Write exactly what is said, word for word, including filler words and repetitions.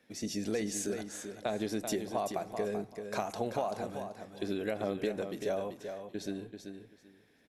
游戏其实类似，那就是简化版跟卡通化他们，就是让他们变得比较就是就是